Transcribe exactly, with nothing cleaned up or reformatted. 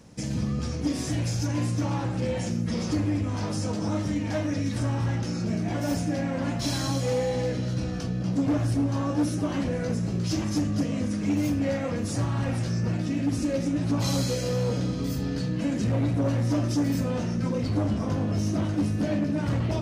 We six strengths darkness, we're creeping on so hardly every time. Whenever there I counted the rest of all the spiders, chicks and things eating their insides, like pieces in the cargo. And here we go from treason, the way you come home, I stop this bed and I